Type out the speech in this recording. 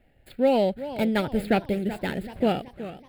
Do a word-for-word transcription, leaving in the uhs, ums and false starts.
role and not disrupting the status quo.